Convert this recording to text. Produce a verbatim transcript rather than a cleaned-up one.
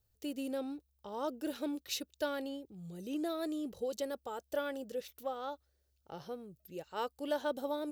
प्रतिदिनम् आगृहं क्षिप्तानि मलिनानि भोजनपात्राणि दृष्ट्वा अहं व्याकुलः भवामि।